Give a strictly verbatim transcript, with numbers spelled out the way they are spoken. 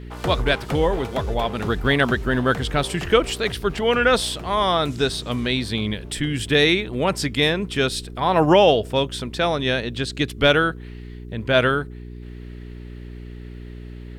Welcome to At the Core with Walker Wildman and Rick Green. I'm Rick Green, America's Constitution Coach. Thanks for joining us on this amazing Tuesday. Once again, just on a roll, folks. I'm telling you, it just gets better and better.